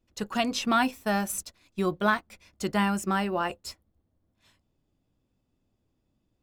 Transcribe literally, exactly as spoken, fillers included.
To quench my thirst, your black to douse my white.